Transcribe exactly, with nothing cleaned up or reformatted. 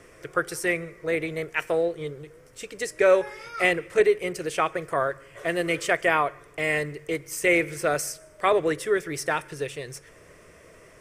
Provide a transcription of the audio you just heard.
the purchasing lady named Ethel, you know, she could just go and put it into the shopping cart, and then they check out, and it saves us probably two or three staff positions.